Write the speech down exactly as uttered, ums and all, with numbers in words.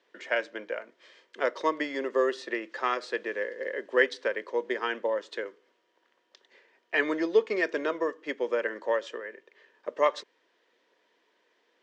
has been done. Uh, Columbia University, CASA, did a, a great study called Behind Bars two. And when you're looking at the number of people that are incarcerated, approximately